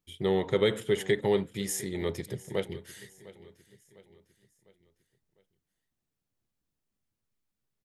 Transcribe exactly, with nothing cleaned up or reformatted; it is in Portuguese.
Não acabei porque depois fiquei com One Piece e não tive tempo para mais nenhum.